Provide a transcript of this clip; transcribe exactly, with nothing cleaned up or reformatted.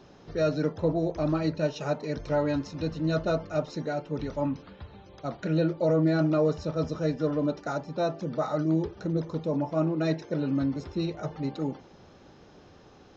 يازركبو أمايتا شحات إرتراويان سدتنياتات أب سقات وديقم أب كل الأوروميان ناوسخ زخي زرلو متقعتتات بعلو كمكتو مخانو نايت كل المنجستي أفليتو